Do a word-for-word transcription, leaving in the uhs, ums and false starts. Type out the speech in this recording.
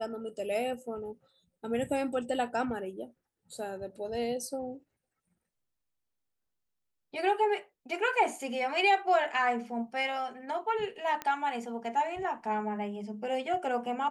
dando mi teléfono. A mí lo que me importa es la cámara y ya. O sea, después de eso, Yo creo que me- yo creo que sí, que yo me iría por iPhone, pero no por la cámara y eso, porque está bien la cámara y eso, pero yo creo que más